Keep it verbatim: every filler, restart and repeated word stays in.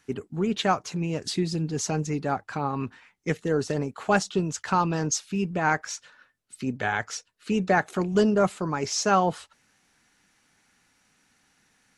reach out to me at susan dasunzi dot com if there's any questions, comments, feedbacks, feedbacks, feedback for Linda, for myself.